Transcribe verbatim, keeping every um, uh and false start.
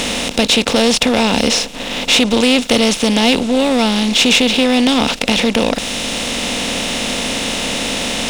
but she closed her eyes. She believed that as the night wore on, she should hear a knock at her door.